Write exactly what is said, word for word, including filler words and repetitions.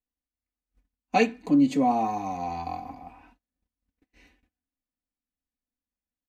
はい、こんにちは。